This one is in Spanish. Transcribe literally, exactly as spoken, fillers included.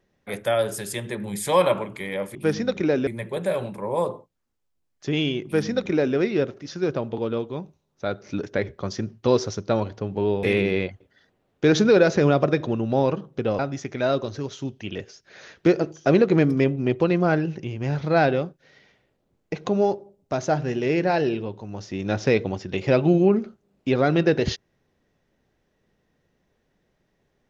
que está, se siente muy sola porque a Pero siento que fin, la, a le- fin de cuentas es un robot. sí, pero siento que Y la, le ve divertido, siento que está un poco loco. O sea, está consciente, todos aceptamos que está un poco. sí, eh, Pero siento que lo hace en una parte como un humor, pero ah, dice que le ha dado consejos útiles. Pero a a mí lo que me, me- me pone mal y me es raro es como pasás de leer algo como si, no sé, como si te dijera Google y realmente te